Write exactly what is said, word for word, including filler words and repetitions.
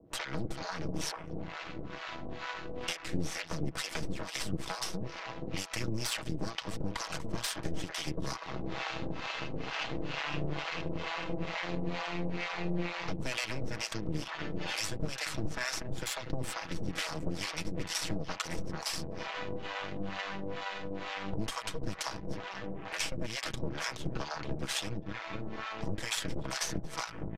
tremblant le buisson. Épuisés dans une privation et souffrance, les derniers survivants trouvent encore la voie sur le l'équilibre. Après les longues années de nuit, les secours et les fanfares se sentent enfin libérés à envoyer une expédition en reconnaissance. Contre toute attente, le chevalier de Troublard, qui me rend le Dauphine, recueille sur les bras cette femme.